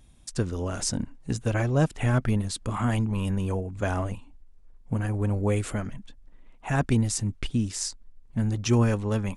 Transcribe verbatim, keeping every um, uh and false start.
of the lesson is that I left happiness behind me in the old valley when I went away from it. Happiness and peace and the joy of living.